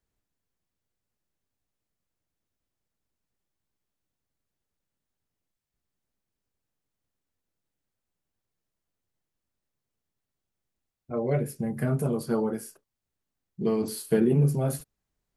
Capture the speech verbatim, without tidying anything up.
Jaguares, me encantan los jaguares. Los felinos más